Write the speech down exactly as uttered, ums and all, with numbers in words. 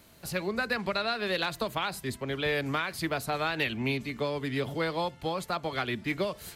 Segunda temporada de The Last of Us, disponible en Max y basada en el mítico videojuego post-apocalíptico